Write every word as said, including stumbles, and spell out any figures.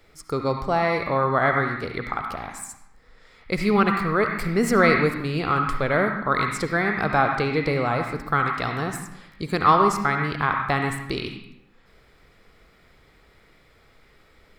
It's Google Play or wherever you get your podcasts. If you want to cor- commiserate with me on Twitter or Instagram about day-to-day life with chronic illness, you can always find me at BennisB.